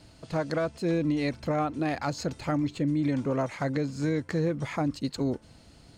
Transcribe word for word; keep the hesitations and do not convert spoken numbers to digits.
ታግራት ንኤርትራ ናይ عشرة ሚሊዮን ዶላር ሓገዝ ክህብ ሓንፂጹ